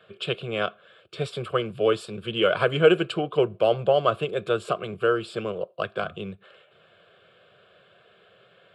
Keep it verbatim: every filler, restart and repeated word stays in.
checking out testing between voice and video. Have you heard of a tool called BombBomb? I think it does something very similar like that in